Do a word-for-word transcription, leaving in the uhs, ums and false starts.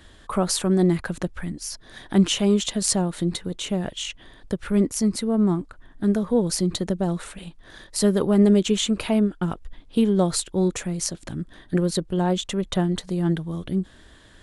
cross from the neck of the prince, and changed herself into a church, the prince into a monk, and the horse into the belfry, so that when the magician came up, he lost all trace of them, and was obliged to return to the underworld.